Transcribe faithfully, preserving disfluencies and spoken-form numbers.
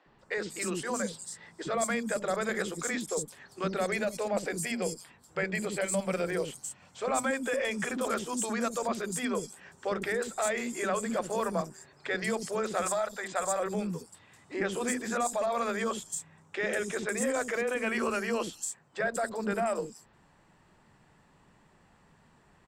es ilusiones. Y solamente a través de Jesucristo nuestra vida toma sentido. Bendito sea el nombre de Dios. Solamente en Cristo Jesús tu vida toma sentido, porque es ahí y la única forma que Dios puede salvarte y salvar al mundo. Y Jesús dice la palabra de Dios, que el que se niega a creer en el Hijo de Dios ya está condenado.